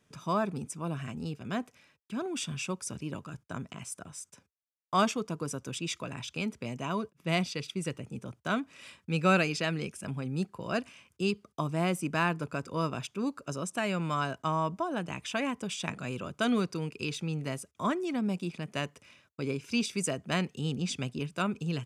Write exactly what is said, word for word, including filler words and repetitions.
harminc-valahány évemet gyanúsan sokszor írogattam ezt-azt. Alsótagozatos iskolásként például verses füzetet nyitottam, még arra is emlékszem, hogy mikor, épp a velzi bárdokat olvastuk az osztályommal, a balladák sajátosságairól tanultunk, és mindez annyira megihletett, hogy egy friss füzetben én is megírtam életem